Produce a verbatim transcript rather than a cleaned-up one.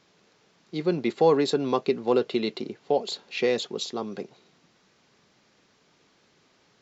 even before recent market volatility Ford's shares were slumping